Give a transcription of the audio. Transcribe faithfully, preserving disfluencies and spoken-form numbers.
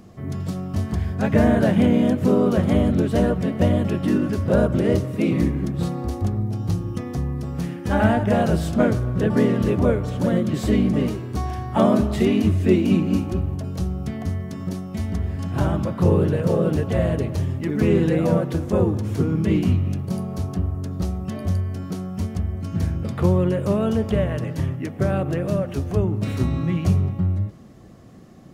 I got a handful of handlers help me pander to the public fears. I got a smirk that really works when you see me on T V. I'm a coily, oily daddy, you really ought to vote for me. A coily, oily daddy, you probably ought to vote for me.